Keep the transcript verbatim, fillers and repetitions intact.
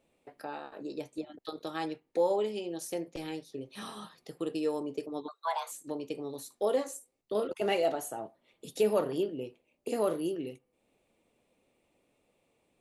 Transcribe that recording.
Acá, y ellas llevan tantos años, pobres e inocentes ángeles. ¡Ah! Te juro que yo vomité como dos horas, vomité como dos horas todo lo que me había pasado. Es que es horrible, es horrible.